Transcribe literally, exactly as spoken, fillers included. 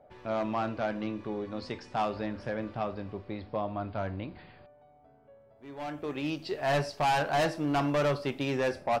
a month earning to you know six thousand, seven thousand rupees per month earning. We want to reach as far as number of cities as possible.